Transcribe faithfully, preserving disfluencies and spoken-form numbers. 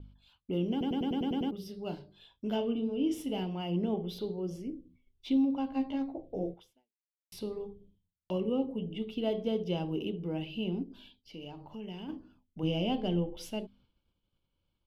lwenakuzibwa nga buli Muyisiraamu alina obusobozi kimukakatako okusala ensolo olw'okujjukira jjajjaabwe Ibrahim kye yakola bwe yayagala okusala